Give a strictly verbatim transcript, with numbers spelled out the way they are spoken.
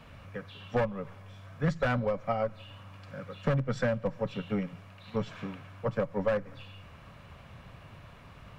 gets vulnerable. This time we've had uh, about twenty percent of what you're doing goes to what you're providing.